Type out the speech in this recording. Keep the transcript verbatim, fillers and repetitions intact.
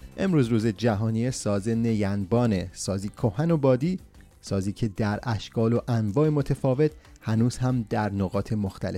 امروز روز جهانی ساز نیندبانه، سازی کهن و بادی، سازی که در اشکال و انواع متفاوت هنوز هم در نقاط مختلف